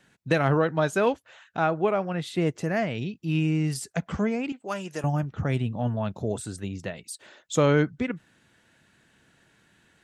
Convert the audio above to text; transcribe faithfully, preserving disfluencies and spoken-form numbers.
that I wrote myself. Uh, what I want to share today is a creative way that I'm creating online courses these days. So, bit of